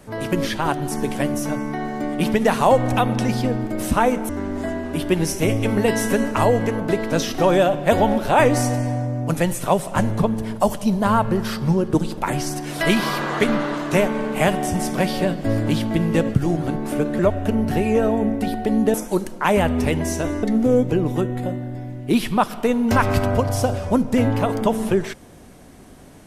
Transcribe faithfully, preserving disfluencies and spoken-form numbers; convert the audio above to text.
Ich bin Schadensbegrenzer. Ich bin der hauptamtliche Feind. Ich bin es, der im letzten Augenblick das Steuer herumreißt und wenn's drauf ankommt, auch die Nabelschnur durchbeißt. Ich bin der Herzensbrecher, ich bin der Blumenpflück, Lockendreher und ich bin der und Eiertänzer, Möbelrücker. Ich mach den Nacktputzer und den Kartoffelsch